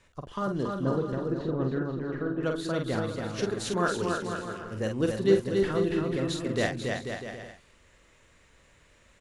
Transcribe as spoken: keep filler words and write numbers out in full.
Upon this, melted the cylinder, turned it upside down, shook it smartly, and then lifted it and pounded it against the deck.